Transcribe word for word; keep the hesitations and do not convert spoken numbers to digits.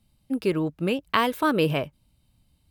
के रूप में अल्फा में है।